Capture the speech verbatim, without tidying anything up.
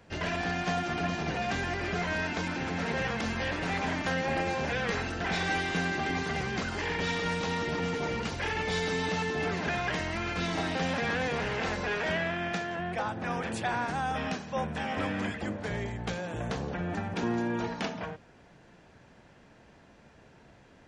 Got no time for fooling with you, baby.